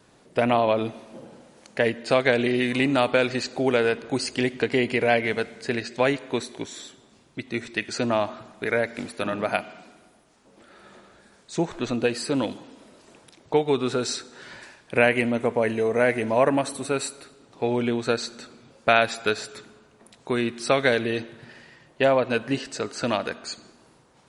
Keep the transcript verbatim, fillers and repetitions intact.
tänaval käid sageli linna peal, siis kuuled, et kuskil ikka keegi räägib, et sellist vaikust, kus mitte ühtegi sõna või rääkimist on, on vähe. Suhtlus on täis sõnu. Koguduses räägime ka palju, räägime armastusest, hoolivusest, päästest, kuid sageli jäävad need lihtsalt sõnadeks.